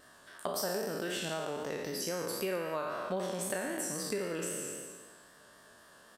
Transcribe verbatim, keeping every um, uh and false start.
абсолютно точно работает. То есть я вот с первого, может не страницы, но с первого листа